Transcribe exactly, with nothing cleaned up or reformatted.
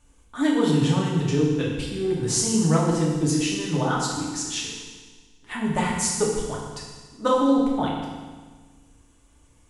I was enjoying the joke that appeared in the same relative position in last week's issue. How that's the point. The whole point.